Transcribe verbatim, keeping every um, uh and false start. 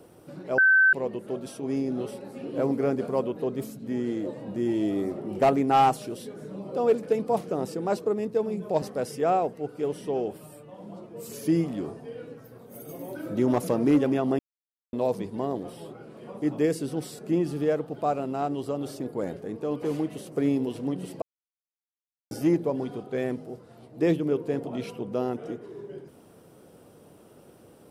é um produtor de suínos, é um grande produtor de, de, de galináceos. Então ele tem importância, mas para mim tem uma importância especial porque eu sou filho de uma família, minha mãe tem nove irmãos, e desses uns quinze vieram para o Paraná nos anos cinquenta. Então eu tenho muitos primos, muitos parentes, visito há muito tempo, desde o meu tempo de estudante.